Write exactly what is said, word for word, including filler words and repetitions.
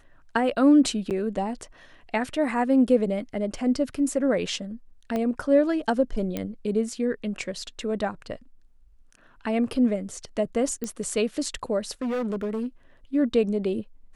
I own to you that, after having given it an attentive consideration, I am clearly of opinion it is your interest to adopt it. I am convinced that this is the safest course for your liberty, your dignity,